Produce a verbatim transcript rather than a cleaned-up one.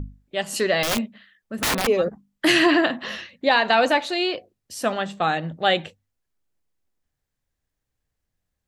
yesterday with my mom. Yeah, that was actually so much fun. Like,